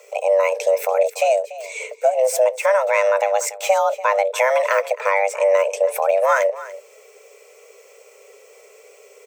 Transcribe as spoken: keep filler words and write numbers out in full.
In nineteen forty-two, Putin's maternal grandmother was killed by the German occupiers in nineteen forty-one.